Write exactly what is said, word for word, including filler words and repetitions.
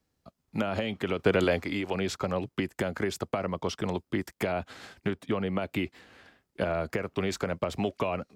nämä henkilöt edelleenkin, Iivo Niskanen on ollut pitkään, Krista Pärmäkoski on ollut pitkään, nyt Joni Mäki, Kerttu Niskanen pääsi mukaan